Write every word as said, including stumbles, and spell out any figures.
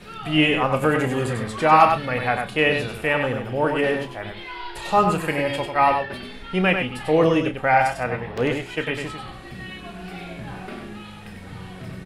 be on the verge of losing his job. He might have kids, a family, and a mortgage, and tons of financial problems. He might be totally depressed, having relationship issues.